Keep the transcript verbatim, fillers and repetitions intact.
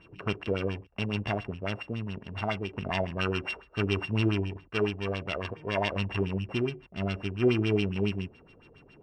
crypto and impact investing and, and how they can all merge for this new brave world that we're, we're all entering into. And it's a really, really amazing